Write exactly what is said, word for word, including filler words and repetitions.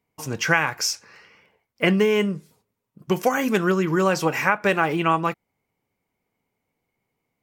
in the tracks. And then before I even really realized what happened, I, you know, I'm like,